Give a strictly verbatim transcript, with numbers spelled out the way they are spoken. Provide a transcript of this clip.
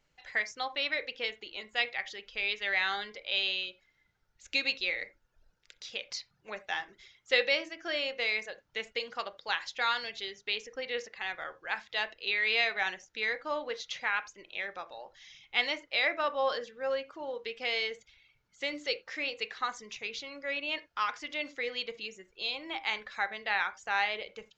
personal favorite because the insect actually carries around a scuba gear kit with them. So basically there's a, this thing called a plastron, which is basically just a kind of a roughed up area around a spiracle which traps an air bubble. And this air bubble is really cool because since it creates a concentration gradient, oxygen freely diffuses in and carbon dioxide diff